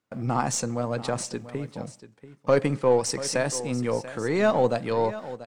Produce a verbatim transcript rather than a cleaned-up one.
nice and well-adjusted people, hoping for success in your career or that your